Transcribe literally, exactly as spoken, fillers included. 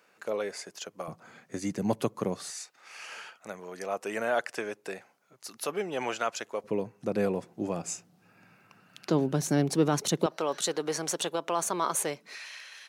Ale jestli třeba jezdíte motocross nebo děláte jiné aktivity. Co, co by mě možná překvapilo, Danielo, u vás? To vůbec nevím, co by vás překvapilo, protože to by jsem se překvapila sama asi.